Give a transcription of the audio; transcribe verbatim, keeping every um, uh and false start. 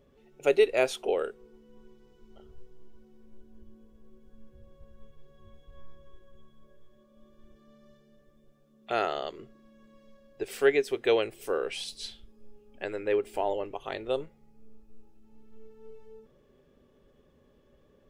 If I did escort... Um, the frigates would go in first, and then they would follow in behind them.